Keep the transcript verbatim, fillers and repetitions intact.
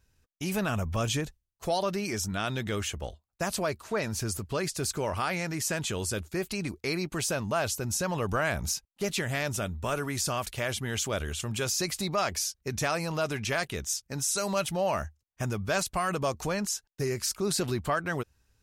Even on a budget, quality is non-negotiable. That's why Quince is the place to score high-end essentials at fifty to eighty percent less than similar brands. Get your hands on buttery soft cashmere sweaters from just sixty bucks, Italian leather jackets, and so much more. And the best part about Quince, they exclusively partner with...